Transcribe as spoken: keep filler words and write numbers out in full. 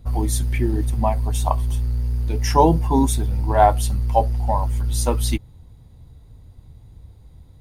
is superior to Microsoft. The troll pulls it and grabs some popcorn for the subsequent